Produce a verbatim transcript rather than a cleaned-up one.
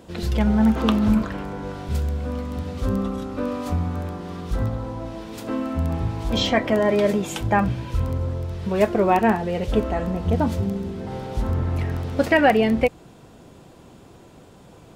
Terus yang mana kuning? Ya quedaría lista. Voy a probar a ver qué tal me quedó. Otra variante